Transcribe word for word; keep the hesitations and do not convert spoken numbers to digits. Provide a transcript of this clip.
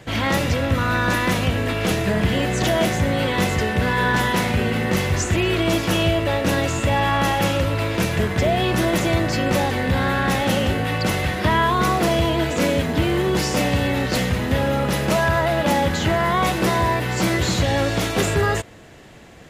Hand in mine, the heat strikes me as divine. Seated here by my side, the day blows into the night. How is it you seem to know what I tried not to show? This must